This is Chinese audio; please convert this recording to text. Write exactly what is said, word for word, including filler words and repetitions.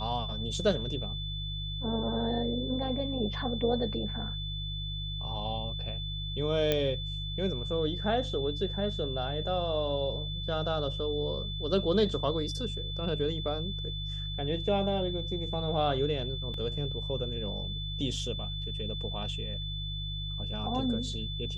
哦，你是在什么地方？呃，应该跟你差不多的地方。哦，OK，因为因为怎么说，我一开始我最开始来到加拿大的时候，我我在国内只滑过一次雪，当时觉得一般。对，感觉加拿大这个这个地方的话，有点那种得天独厚的那种地势吧，就觉得不滑雪好像哦，挺可你惜，也挺。